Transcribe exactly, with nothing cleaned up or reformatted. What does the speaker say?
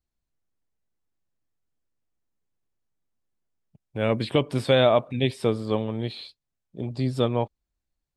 Ja, aber ich glaube, das wäre ja ab nächster Saison und nicht in dieser noch.